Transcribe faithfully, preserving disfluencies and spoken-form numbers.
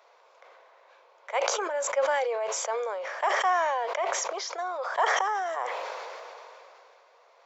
Каким разговаривать со мной? Ха-ха, как смешно, ха-ха.